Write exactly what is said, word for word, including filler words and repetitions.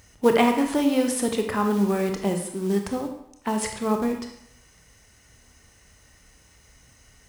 Would Agatha use such a common word as little? Asked Robert.